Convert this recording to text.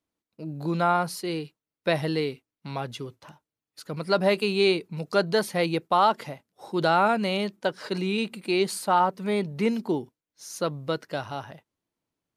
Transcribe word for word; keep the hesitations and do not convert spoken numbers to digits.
گناہ سے پہلے موجود تھا۔ اس کا مطلب ہے کہ یہ مقدس ہے، یہ پاک ہے۔ خدا نے تخلیق کے ساتویں دن کو سبت کہا ہے۔